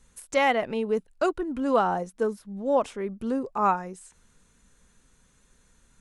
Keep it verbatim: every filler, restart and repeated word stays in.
stared at me with open blue eyes, those watery blue eyes.